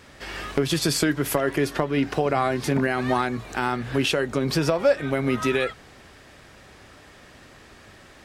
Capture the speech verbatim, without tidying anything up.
It was just a super focus, probably Port Arlington round one. Um, we showed glimpses of it, and when we did it,